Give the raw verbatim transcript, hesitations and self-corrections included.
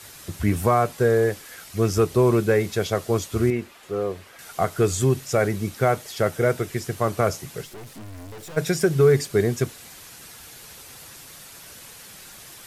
private, vânzătorul de aici și-a construit, a căzut, s-a ridicat și a creat o chestie fantastică, știi? Deci aceste două experiențe